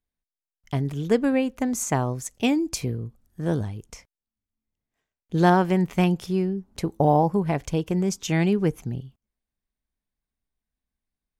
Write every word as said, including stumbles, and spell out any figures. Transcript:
and liberate themselves into the light. Love and thank you to all who have taken this journey with me.